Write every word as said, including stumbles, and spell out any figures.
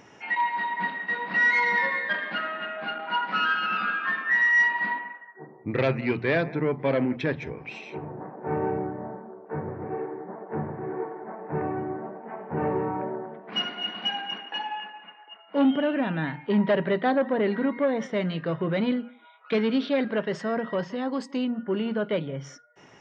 Radioteatro para muchachos. Un programa interpretado por el grupo escénico juvenil que dirige el profesor José Agustín Pulido Telles.